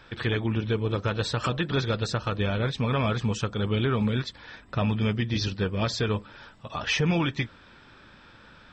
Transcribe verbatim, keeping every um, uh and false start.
კითხი რეგულირდებოდა გადასახადი, დღეს გადასახადი არ არის, მაგრამ არის მოსაკრებელი, რომელიც გამუდმებით იზრდება, ასე რომ შემოვლითი